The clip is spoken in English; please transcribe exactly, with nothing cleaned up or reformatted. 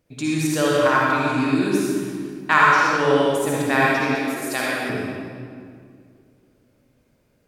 do still have to use actual symptomatic treatment systemically.